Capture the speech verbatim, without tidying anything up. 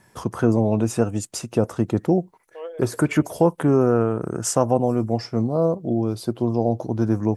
être présent dans les services psychiatriques et tout. Ouais, Est-ce que tu crois que euh, ça va dans le bon chemin ou euh, c'est toujours en cours de développement?